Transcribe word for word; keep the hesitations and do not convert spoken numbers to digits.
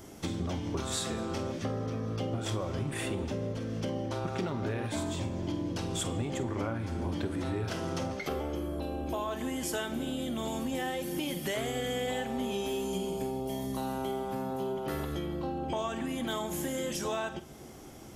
Não pôde ser. Mas ora, enfim, por que não deste somente um raio ao teu viver? Olho, examino-me a epiderme, olho e não vejo a